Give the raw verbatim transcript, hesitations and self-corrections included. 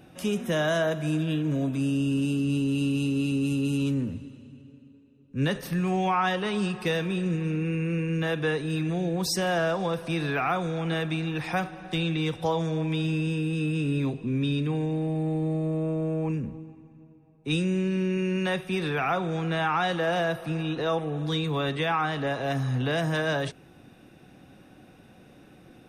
الكتاب المبين نتلو عليك من نبأ موسى وفرعون بالحق لقوم يؤمنون إن فرعون علا في الأرض وجعل أهلها